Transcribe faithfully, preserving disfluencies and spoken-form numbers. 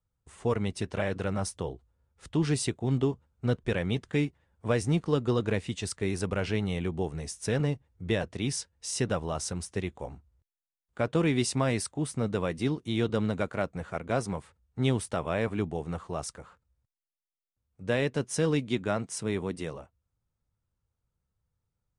в форме тетраэдра на стол. В ту же секунду над пирамидкой возникло голографическое изображение любовной сцены Беатрис с седовласым стариком, который весьма искусно доводил ее до многократных оргазмов, не уставая в любовных ласках. Да это целый гигант своего дела.